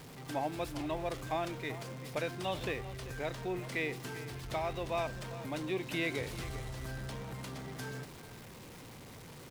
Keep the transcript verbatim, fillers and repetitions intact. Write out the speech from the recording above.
मोहम्मद मुनव्वर खान के प्रयत्नों से घरकुल के कारोबार मंजूर किए गए।